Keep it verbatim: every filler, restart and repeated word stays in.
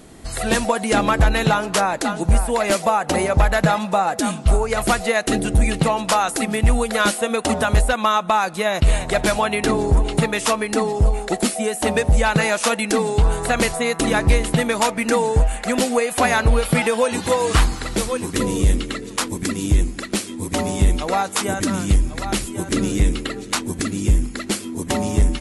Slim body, I'm mad and langard. Ubi so you bad, lay you better than bad. Go ya for jet into two you turn back. See me new when you say me quit, me say my bag, yeah. Yeah, pay money no, say me show me no. Uku see say me piano, you sure know. Say me take it against me hobby no. You move way fire, no way free the Holy Ghost. The Holy Ghost. Obiniem, obiniem, obiniem. Awatiana, obiniem, obiniem, obiniem.